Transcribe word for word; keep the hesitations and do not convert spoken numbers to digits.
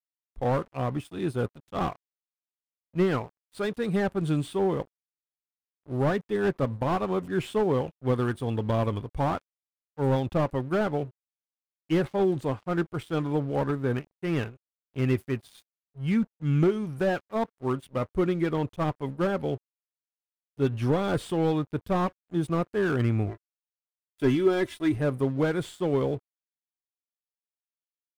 part, obviously, is at the top. Now, same thing happens in soil. Right there at the bottom of your soil, whether it's on the bottom of the pot or on top of gravel, it holds one hundred percent of the water that it can. And if it's you move that upwards by putting it on top of gravel, the dry soil at the top is not there anymore. So you actually have the wettest soil